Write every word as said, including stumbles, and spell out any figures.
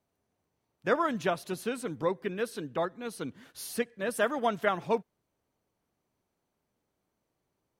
There were injustices and brokenness and darkness and sickness. Everyone found hope.